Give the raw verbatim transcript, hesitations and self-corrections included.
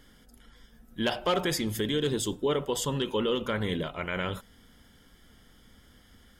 Las partes inferiores de su cuerpo son de color canela anaranjado.